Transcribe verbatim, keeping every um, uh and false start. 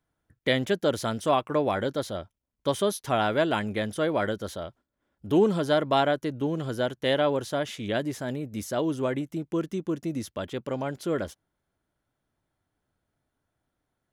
त्यांच्या तरसांचो आंकडो वाडत आसा, तसोच थळाव्या लांडग्यांचोय वाडत आसा, दोन हजार बारा ते दोन हजार तेरा वर्सा शिंया दिसांनी दिसा उजवाडीं तीं परतीं परतीं दिसपाचें प्रमाण चड आसा.